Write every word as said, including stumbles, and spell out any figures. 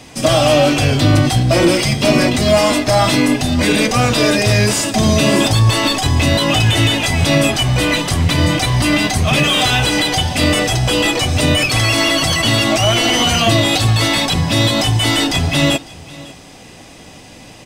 El reguito de plata, mi rival eres tú. Hoy no más.